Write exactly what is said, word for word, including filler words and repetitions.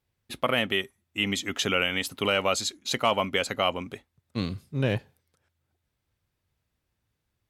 parempi ihmisyksilöiden, niin niistä tulee vaan siis sekaavampi ja sekaavampi. Mm. Ne.